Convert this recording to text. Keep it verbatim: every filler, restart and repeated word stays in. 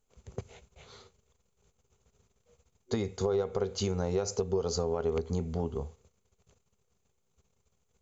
ты твоя противная я с тобой разговаривать не буду